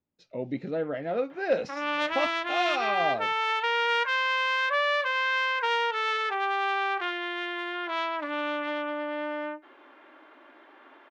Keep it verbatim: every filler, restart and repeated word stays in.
Oh, because I ran out of this.